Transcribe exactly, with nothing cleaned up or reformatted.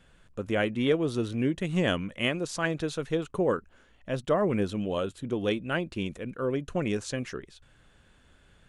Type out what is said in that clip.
But the idea was as new to him and the scientists of his court as Darwinism was to the late nineteenth and early twentieth centuries.